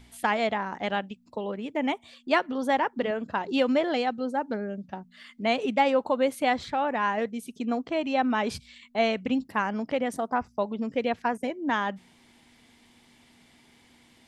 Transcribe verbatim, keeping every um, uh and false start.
saia era, era de colorida, né? E a blusa era branca. E eu melei a blusa branca, né? E daí eu comecei a chorar. Eu disse que não queria mais é, brincar, não queria soltar fogos, não queria fazer nada.